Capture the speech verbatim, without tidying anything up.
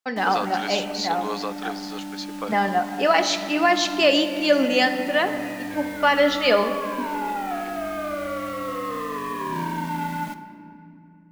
Não, são, não, atrizes, é, não. São duas atrizes as principais. Não, não. Eu acho, eu acho que é aí que ele entra e tu reparas nele.